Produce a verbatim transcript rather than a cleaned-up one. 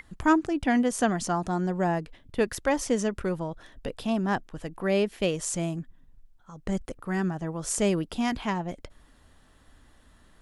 promptly turned a somersault on the rug to express his approval, but came up with a grave face, saying, "I'll bet that grandmother will say we can't have it."